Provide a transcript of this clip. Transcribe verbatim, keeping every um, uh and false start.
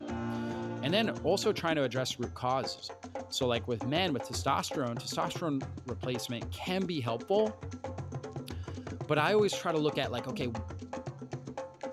And then also trying to address root causes. So like with men with testosterone, testosterone replacement can be helpful, but I always try to look at like, okay,